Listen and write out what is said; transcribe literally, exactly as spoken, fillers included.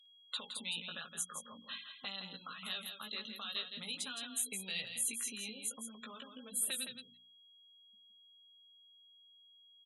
talk to me about this problem. And I have identified it many times in the six years. Oh my God, I'm in my seventh